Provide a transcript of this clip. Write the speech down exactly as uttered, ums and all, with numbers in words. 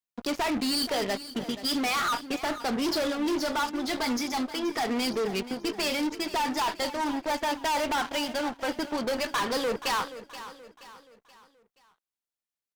के साथ डील कर रखी थी कि मैं आपके साथ तभी चलूंगी जब आप मुझे बंजी जंपिंग करने दोगे, क्योंकि पेरेंट्स के साथ जाते तो उनको ऐसा लगता है अरे बाप रे इधर ऊपर से कूदोगे पागल हो क्या।